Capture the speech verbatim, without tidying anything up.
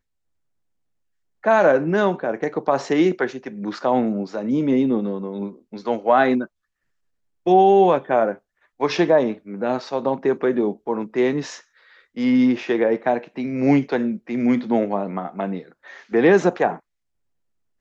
Cara, não, cara. Quer que eu passe aí pra gente buscar uns anime aí, no, no, no- uns Don Juan? Boa, cara. Vou chegar aí. Me dá só dar um tempo aí de eu pôr um tênis e chegar aí, cara, que tem muito, ani- tem muito Don Juan ma- maneiro. Beleza, Piá?